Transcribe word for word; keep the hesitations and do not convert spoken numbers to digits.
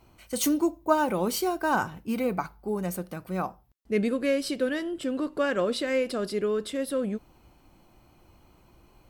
자, 중국과 러시아가 이를 막고 나섰다고요. 네, 미국의 시도는 중국과 러시아의 저지로 최소 육